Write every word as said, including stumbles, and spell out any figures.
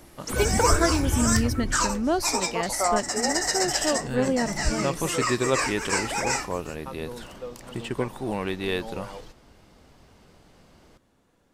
I think the party was an amusement for most of the guests, but Marco felt really out of place. No, forse dietro la pietra, ho visto qualcosa lì dietro. Lì c'è qualcuno lì dietro.